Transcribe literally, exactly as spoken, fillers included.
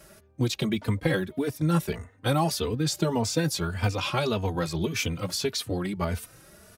which can be compared with nothing. And also, this thermal sensor has a high-level resolution of six forty by